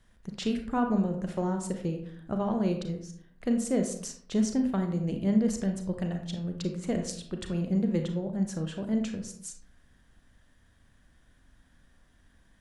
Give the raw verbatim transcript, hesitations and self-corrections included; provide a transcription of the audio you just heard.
The chief problem of the philosophy of all ages consists just in finding the indispensable connection which exists between individual and social interests.